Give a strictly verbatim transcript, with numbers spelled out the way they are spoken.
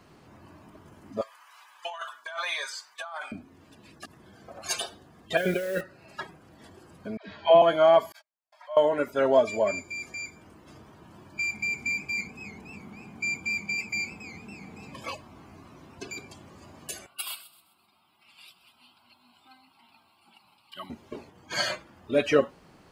The pork belly is done. Tender and falling off bone if there was one. Let your